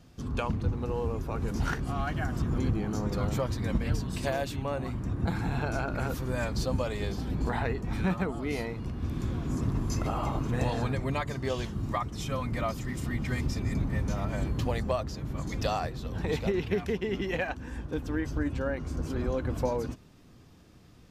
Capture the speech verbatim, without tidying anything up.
Dumped in the middle of a fucking oh, I got you. median over there. Trucks are gonna make some cash money. Good for them. Somebody is. Right. We ain't. Oh man. Well, we're not gonna be able to rock the show and get our three free drinks and, and, and, uh, and twenty bucks if uh, we die. So. Yeah, the three free drinks. That's what you're looking forward to.